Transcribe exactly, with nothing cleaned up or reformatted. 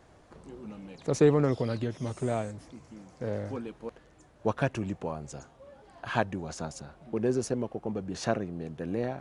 You not make. Sasa hivyo ndio kuna get my clients. Eh. Pole pole. Wakati ulipoanza hadi wa sasa, unaweza sema kwa kwamba biashara imeendelea